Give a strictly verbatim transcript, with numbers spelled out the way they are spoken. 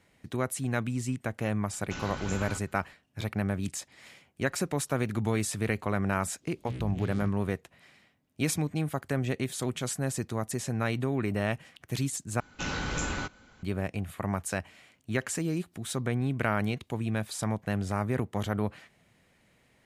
situací nabízí také Masarykova univerzita. Řekneme víc. Jak se postavit k boji s viry kolem nás, i o tom budeme mluvit. Je smutným faktem, že i v současné situaci se najdou lidé, kteří za divé informace. Jak se jejich působení bránit, povíme v samotném závěru pořadu.